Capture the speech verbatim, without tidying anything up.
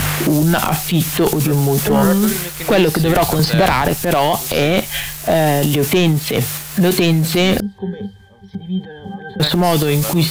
un affitto o di un mutuo. Quello che dovrò considerare però è eh, le utenze. Le utenze come si dividono nello stesso modo in cui